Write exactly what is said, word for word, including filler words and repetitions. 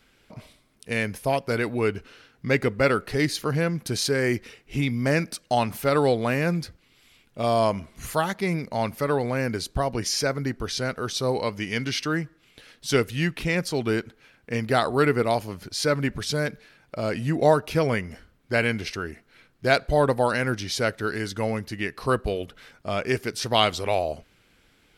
and thought that it would make a better case for him to say he meant on federal land. Um, fracking on federal land is probably seventy percent or so of the industry. So if you canceled it and got rid of it off of seventy percent, uh, you are killing that industry. That part of our energy sector is going to get crippled uh, if it survives at all.